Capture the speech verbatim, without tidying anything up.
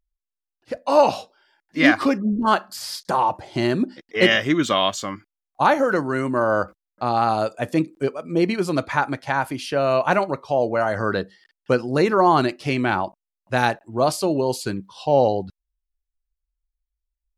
Oh, yeah. You could not stop him. Yeah, it, he was awesome. I heard a rumor. Uh, I think it, maybe it was on the Pat McAfee show. I don't recall where I heard it, but later on it came out that Russell Wilson called